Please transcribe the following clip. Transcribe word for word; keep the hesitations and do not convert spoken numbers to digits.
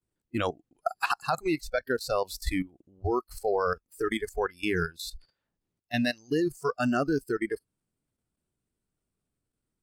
you know, how can we expect ourselves to work for thirty to forty years and then live for another thirty to